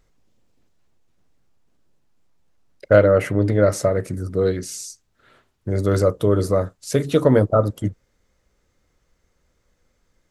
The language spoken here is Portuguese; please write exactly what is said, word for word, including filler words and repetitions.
Cara, eu acho muito engraçado aqueles dois, aqueles dois atores lá. Você que tinha comentado que.